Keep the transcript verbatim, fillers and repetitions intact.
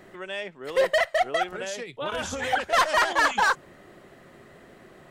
Renee? Really? Really, Renee? What is she? What is she?